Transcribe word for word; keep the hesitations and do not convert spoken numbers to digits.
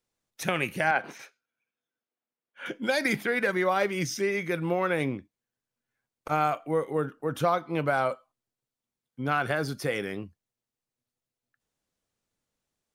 Tony Katz. ninety-three W I B C, good morning. Uh, we're, we're, we're talking about not hesitating.